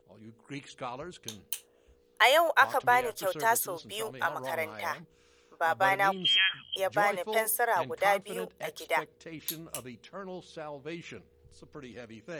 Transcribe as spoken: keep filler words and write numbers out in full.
A yau aka bani kyauta sau biyu a makaranta. Babana ya bani fensira guda biyu a gida.